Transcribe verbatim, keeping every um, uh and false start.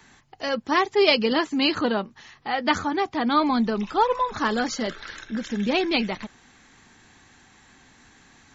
پرتو یک گلاس میخورم. در خانه تنها ماندم، کارم هم خلاص شد. گفتم بیایم یک دقیقه.